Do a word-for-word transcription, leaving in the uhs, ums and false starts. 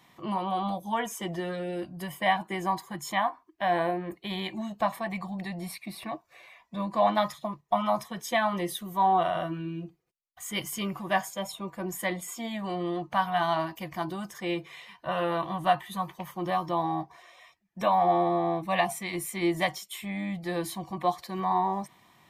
Mon, mon, mon rôle, c'est de, de faire des entretiens euh, et, ou parfois des groupes de discussion. Donc, en, entre, en entretien, on est souvent... Euh, c'est, c'est une conversation comme celle-ci où on parle à quelqu'un d'autre et euh, on va plus en profondeur dans, dans voilà, ses, ses attitudes, son comportement.